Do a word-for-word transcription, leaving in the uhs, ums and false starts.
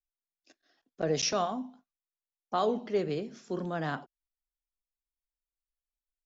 Per això, Paul Crewe formarà una banda de rock.